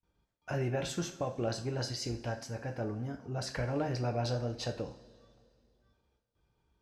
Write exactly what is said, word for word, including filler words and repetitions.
A diversos pobles, viles i ciutats de Catalunya, l'escarola és la base del xató.